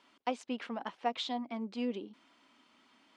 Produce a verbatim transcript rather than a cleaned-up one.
I speak from affection and duty.